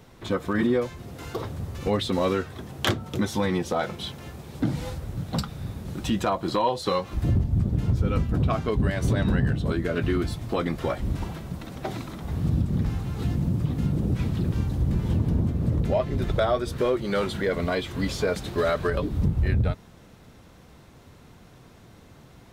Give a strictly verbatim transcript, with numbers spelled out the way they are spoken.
H F radio, or some other miscellaneous items. The T-top is also set up for Taco Grand Slam riggers. All you got to do is plug and play. Walking to the bow of this boat, you notice we have a nice recessed grab rail here done.